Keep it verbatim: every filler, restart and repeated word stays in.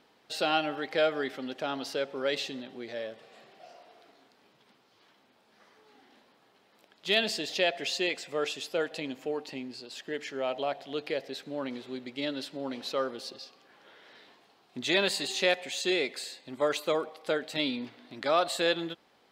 Sign of recovery from the time of separation that we had. Genesis chapter six, verses thirteen and fourteen is a scripture I'd like to look at this morning as we begin this morning's services. In Genesis chapter six, in verse thirteen, and God said unto